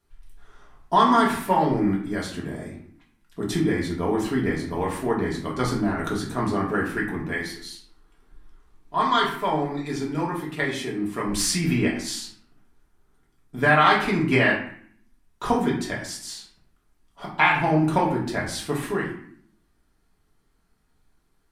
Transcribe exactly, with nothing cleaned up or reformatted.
On my phone yesterday, or two days ago, or three days ago, or four days ago, it doesn't matter because it comes on a very frequent basis. On my phone is a notification from C V S that I can get COVID tests, at-home COVID tests for free.